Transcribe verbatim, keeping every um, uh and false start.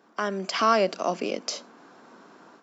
I'm tired of it.